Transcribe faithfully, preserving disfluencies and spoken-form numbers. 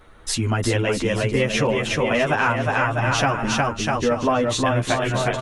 See you, my dear lady, my dear, sure, sure, I ever am, ever am, and shall be, shall be, shall be, your obliged manufacturer.